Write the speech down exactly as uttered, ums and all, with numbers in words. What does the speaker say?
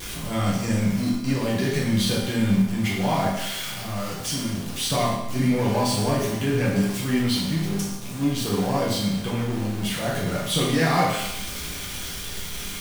Uh, and Eli Dicken stepped in in, in July uh, to stop any more loss of life. We did have three innocent people lose their lives, and don't ever lose track of that. So yeah, I,